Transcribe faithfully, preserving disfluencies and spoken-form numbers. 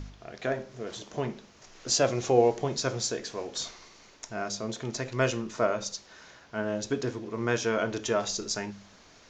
Okay, which is zero point seven four or zero point seven six volts. Uh, so I'm just going to take a measurement first, and it's a bit difficult to measure and adjust at the same time.